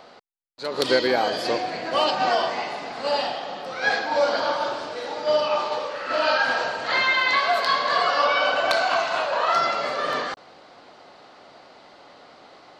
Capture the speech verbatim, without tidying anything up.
Gioco del rialzo.